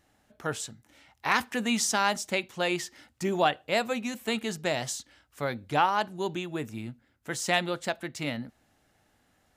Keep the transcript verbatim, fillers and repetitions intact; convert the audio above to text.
person. After these signs take place, do whatever you think is best, for God will be with you. First Samuel chapter ten.